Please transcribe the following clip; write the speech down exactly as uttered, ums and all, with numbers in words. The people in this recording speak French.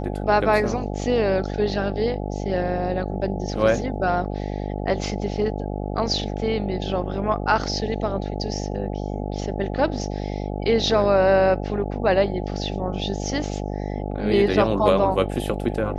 Bah, comme par ça. exemple, tu sais, euh, Chloé Gervais, c'est euh, la compagne de Ouais. Squeezie, bah, elle s'était fait insulter, mais genre vraiment harcelée par un tweetos euh, qui, qui s'appelle Cobbs. Et genre, Ouais. euh, pour le coup, bah là, il est poursuivi en justice. Oui, Mais d'ailleurs, genre on le voit on le pendant. voit plus sur Twitter.